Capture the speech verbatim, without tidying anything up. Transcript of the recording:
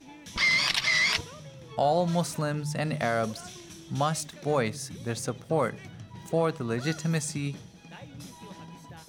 All Muslims and Arabs must voice their support for the legitimacy